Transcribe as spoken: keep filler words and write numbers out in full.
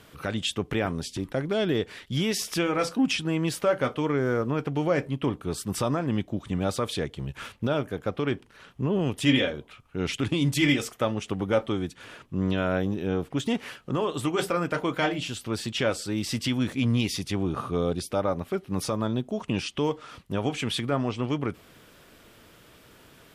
количество пряностей и так далее. Есть раскрученные места, которые, ну, это бывает не только с национальными кухнями, а со всякими, да, которые, ну, теряют, что ли, интерес к тому, чтобы готовить вкуснее. Но, с другой стороны, такое количество сейчас и сетевых, и не сетевых ресторанов, это национальной кухни, что, в общем, всегда можно выбрать